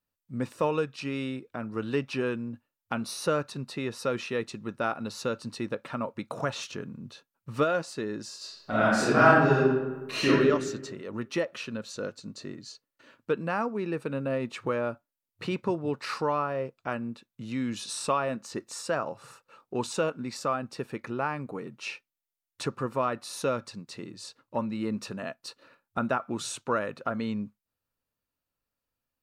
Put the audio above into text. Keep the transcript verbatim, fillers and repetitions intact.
mythology and religion and certainty associated with that, and a certainty that cannot be questioned, versus Anaximander, curiosity, a rejection of certainties. But now we live in an age where people will try and use science itself, or certainly scientific language, to provide certainties on the internet, and that will spread. I mean,